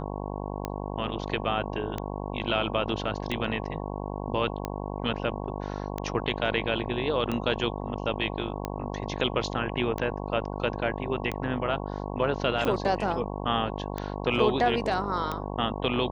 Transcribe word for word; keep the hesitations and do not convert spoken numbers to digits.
और उसके बाद ये लाल बहादुर शास्त्री बने थे, बहुत मतलब छोटे कार्यकाल के लिए। और उनका जो मतलब एक फिजिकल पर्सनालिटी होता है, कद कद काठी, वो देखने में बड़ा बड़ा साधारण छोटा था। हाँ तो लोग छोटा भी था। हाँ हाँ तो लोग